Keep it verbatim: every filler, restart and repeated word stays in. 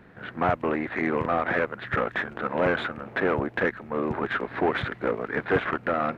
It's my belief he will not have instructions unless and until we take a move which will force the government. If this were done,